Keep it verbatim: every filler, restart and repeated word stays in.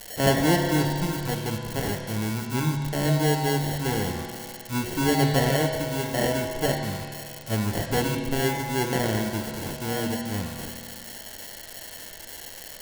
Our local feet have been placed in an intangible flame. We feel the balance of your body threatened, and the steady play of your mind is destroyed at once.